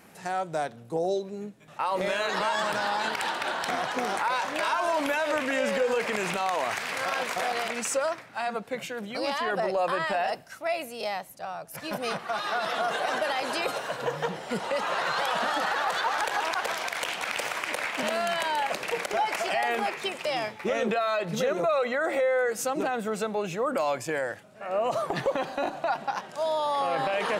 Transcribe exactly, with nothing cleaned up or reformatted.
have that golden I'll hair never, going on. I, I will never be as good looking as Nala. Lisa, I have a picture of you we with your a, beloved I pet. I have a crazy ass dog. Excuse me, but I do. uh, look, she does and, look cute there. And uh, Jimbo, your hair sometimes resembles your dog's hair. Oh. Oh. Uh,